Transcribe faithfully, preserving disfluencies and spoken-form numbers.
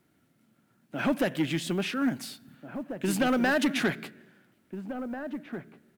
I hope that gives you some assurance. I hope that because it's not a magic trick. It's not a magic trick.